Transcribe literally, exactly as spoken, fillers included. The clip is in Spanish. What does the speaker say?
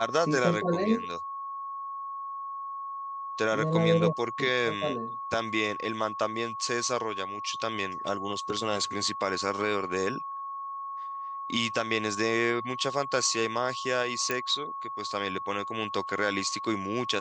verdad ¿Sí te la sé cuál es? recomiendo. Te la No la recomiendo veré. Sí porque sé mm, cuál es. también el man también se desarrolla mucho, también algunos personajes principales alrededor de él. Y también es de mucha fantasía y magia y sexo, que pues también le pone como un toque realístico y mucha